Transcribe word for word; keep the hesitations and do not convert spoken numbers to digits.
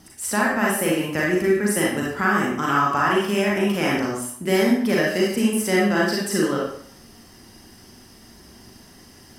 Start by saving thirty-three percent with Prime on all body care and candles. Then get a fifteen stem bunch of tulip.